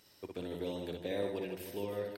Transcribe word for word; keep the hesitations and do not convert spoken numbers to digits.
open revealing a bare wooden floor